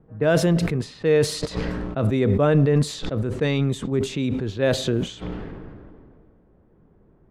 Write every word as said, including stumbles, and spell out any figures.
doesn't consist of the abundance of the things which he possesses.